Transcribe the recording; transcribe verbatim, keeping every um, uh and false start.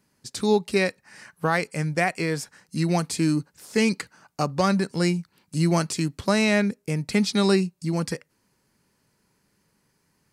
toolkit, right? And that is, you want to think abundantly, you want to plan intentionally, you want to